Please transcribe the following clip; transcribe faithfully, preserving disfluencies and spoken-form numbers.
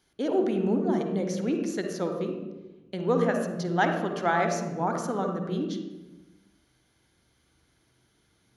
It will be moonlight next week, said Sophie, and we'll have some delightful drives and walks along the beach.